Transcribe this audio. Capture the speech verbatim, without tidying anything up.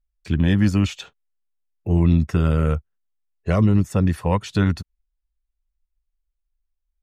ein bisschen mehr wie sonst. Und äh, ja, wir haben uns dann die Frage gestellt,